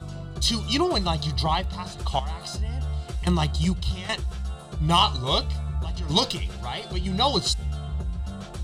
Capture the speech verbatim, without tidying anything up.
to, you know, when like you drive past a car accident and like you can't not look, like you're looking, right? But you know it's